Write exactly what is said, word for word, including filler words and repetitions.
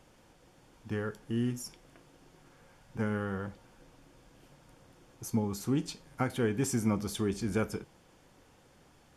there is the small switch. Actually, this is not a switch, it's just